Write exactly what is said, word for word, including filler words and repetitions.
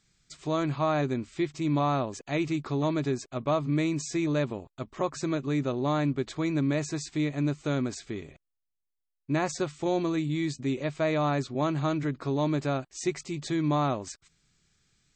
flown higher than fifty miles (eighty kilometers) above mean sea level, approximately the line between the mesosphere and the thermosphere. NASA formerly used the F A I's one hundred kilometer (sixty-two miles)